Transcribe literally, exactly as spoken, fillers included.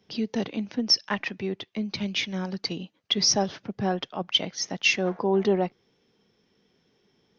argue that infants attribute intentionality to self-propelled objects that show goal direction.